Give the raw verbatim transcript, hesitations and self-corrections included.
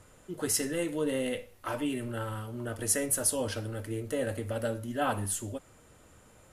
Comunque se lei vuole avere una, una presenza social, una clientela che vada al di là del suo